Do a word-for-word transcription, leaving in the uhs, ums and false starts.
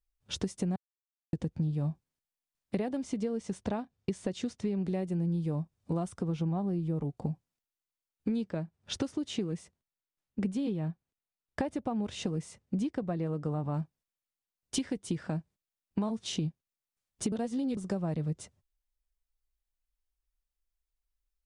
что стена от нее. Рядом сидела сестра и с сочувствием, глядя на нее, ласково сжимала ее руку. «Ника, что случилось? Где я?» Катя поморщилась, дико болела голова. «Тихо, тихо. Молчи. Тебе разве не разговаривать?»